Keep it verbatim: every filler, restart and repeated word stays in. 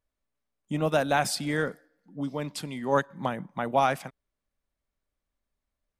You know that last year we went to New York, my, my wife and